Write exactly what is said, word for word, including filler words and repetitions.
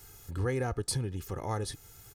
Great opportunity for the artists